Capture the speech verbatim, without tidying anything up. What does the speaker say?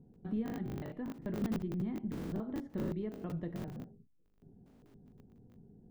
Malaltia Marieta per un enginyer d'unes obres que vivia prop de casa.